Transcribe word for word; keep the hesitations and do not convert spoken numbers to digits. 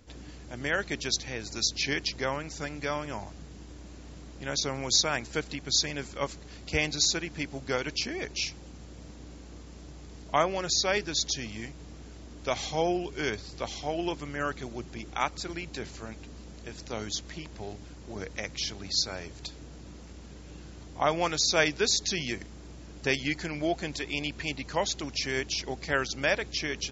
America just has this church-going thing going on. You know, someone was saying fifty percent of, of Kansas City people go to church. I want to say this to you. The whole earth, the whole of America would be utterly different if those people were actually saved. I want to say this to you, that you can walk into any Pentecostal church or charismatic church